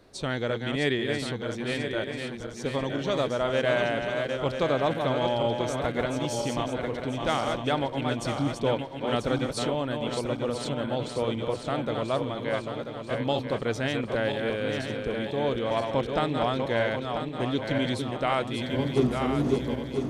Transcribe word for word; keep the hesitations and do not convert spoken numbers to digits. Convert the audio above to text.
I Carabinieri e il suo presidente Stefano Cruciata per aver portato ad Alcamo questa grandissima opportunità. Abbiamo innanzitutto una tradizione di collaborazione molto importante con l'Arma, che è molto presente eh, sul territorio, apportando anche degli ottimi risultati.